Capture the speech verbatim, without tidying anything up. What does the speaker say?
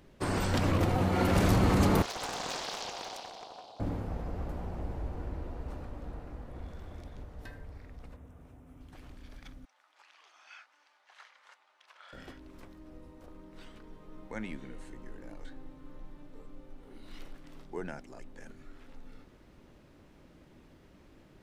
When are you gonna figure it out? We're not like them.